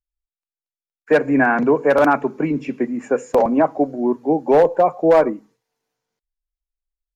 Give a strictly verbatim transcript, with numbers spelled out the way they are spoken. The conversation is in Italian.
Ferdinando era nato principe di Sassonia, Coburgo, Gotha, Coari.